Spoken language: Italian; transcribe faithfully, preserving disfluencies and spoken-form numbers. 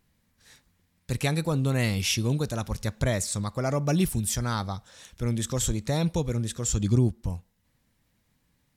perché anche quando ne esci comunque te la porti appresso, ma quella roba lì funzionava per un discorso di tempo, per un discorso di gruppo.